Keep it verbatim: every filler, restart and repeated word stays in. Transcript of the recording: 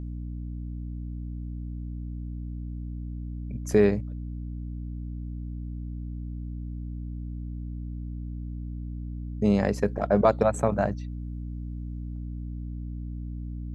Sí, sim, aí você tá, aí bateu a saudade.